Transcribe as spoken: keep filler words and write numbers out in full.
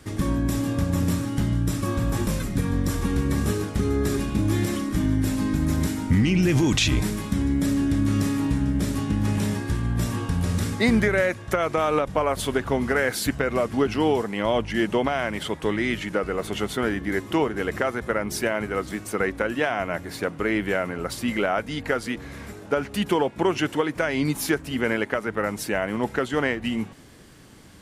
Mille voci. In diretta dal Palazzo dei Congressi per la due giorni, oggi e domani, sotto l'egida dell'Associazione dei direttori delle case per anziani della Svizzera italiana, che si abbrevia nella sigla ADICASI, dal titolo Progettualità e iniziative nelle case per anziani, un'occasione di